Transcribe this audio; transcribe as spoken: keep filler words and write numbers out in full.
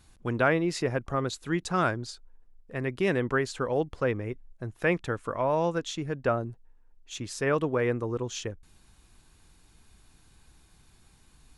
When Dionysia had promised three times, and again embraced her old playmate, and thanked her for all that she had done, she sailed away in the little ship.